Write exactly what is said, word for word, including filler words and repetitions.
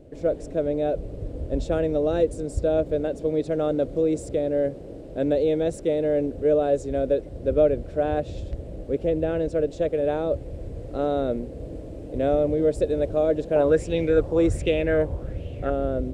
Trucks coming up and shining the lights and stuff, and that's when we turned on the police scanner and the E M S scanner and realized, you know, that the boat had crashed. We came down and started checking it out, um, you know, and we were sitting in the car just kind of listening to the police scanner. Um,